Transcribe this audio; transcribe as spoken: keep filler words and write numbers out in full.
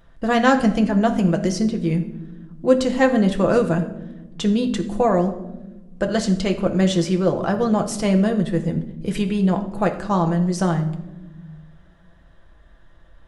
But I now can think of nothing but this interview. Would to heaven it were over! To meet, to quarrel. But let him take what measures he will, I will not stay a moment with him, if he be not quite calm and resigned.